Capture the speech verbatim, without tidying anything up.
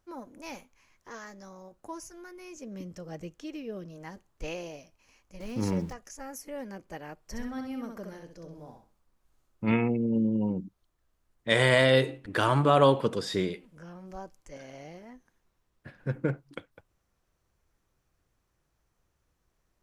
もうね、あのコースマネジメントができるようになって、で練習たくさんするようになったら、あっという間に上手くなると思う。うーん。えー、頑張ろう、今年。う。頑張って。